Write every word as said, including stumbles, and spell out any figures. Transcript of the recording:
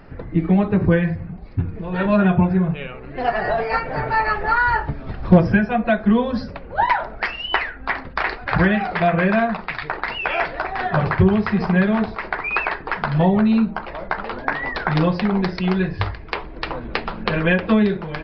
¿Y cómo te fue? Nos vemos en la próxima. José Santa Cruz, Frank Barrera, Arturo Cisneros, Moni y Los Invisibles, Alberto y el